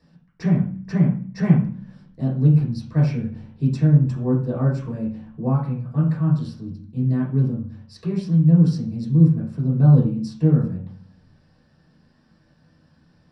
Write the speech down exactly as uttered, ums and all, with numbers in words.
Tramp, tramp, tramp. At Lincoln's pressure, he turned toward the archway, walking unconsciously in that rhythm, scarcely noticing his movement for the melody and stir of it.